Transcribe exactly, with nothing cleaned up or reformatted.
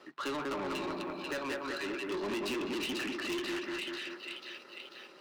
Présente un moyen qui permettrait de remédier aux difficultés.